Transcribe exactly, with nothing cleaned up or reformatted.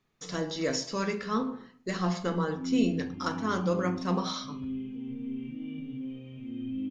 Nostalġija storika li ħafna Maltin għad għandhom rabta magħha.